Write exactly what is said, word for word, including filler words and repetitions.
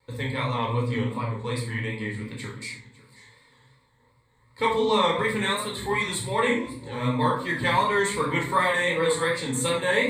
to think out loud with you and find a place for you to engage with the church. Couple uh, brief announcements for you this morning. Uh, mark your calendars for Good Friday and Resurrection Sunday.